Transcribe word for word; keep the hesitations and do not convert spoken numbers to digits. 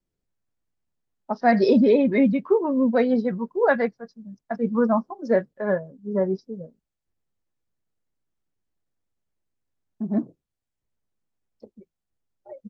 Enfin, et, et- et du coup, vous, vous voyagez beaucoup avec votre, avec vos enfants, vous avez, euh, vous avez fait. euh, Mhm.